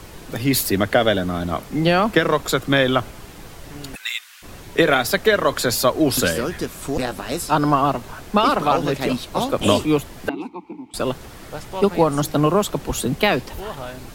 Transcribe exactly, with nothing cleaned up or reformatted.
hissiä. Mä kävelen aina Joo. kerrokset meillä. Niin eräässä kerroksessa usein. Anna mä arvaan. Mä arvaan nyt jo, koska no. just tällä kokemuksella joku on nostanut roskapussin käytävään.